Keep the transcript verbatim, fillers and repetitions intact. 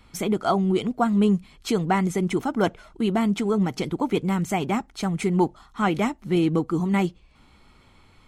sẽ được ông Nguyễn Quang Minh, trưởng Ban Dân chủ Pháp luật, Ủy ban Trung ương Mặt trận Tổ quốc Việt Nam giải đáp trong chuyên mục Hỏi đáp về bầu cử hôm nay.